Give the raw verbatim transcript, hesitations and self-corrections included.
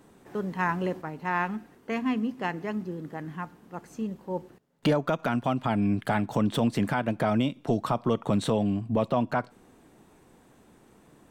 ต้นทางและปลายทางแต่ให้มีการยั่งยืนการรับวัคซีนครบเกี่ยวกับการผ่อนผันการขนส่งสินค้าดังกล่าวนี้ผู้ขับรถขนส่งบ่ต้องกัก